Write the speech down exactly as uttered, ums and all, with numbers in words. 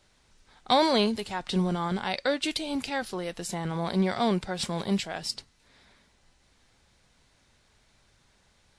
"Only," the captain went on, "I urge you to aim carefully at this animal in your own personal interest.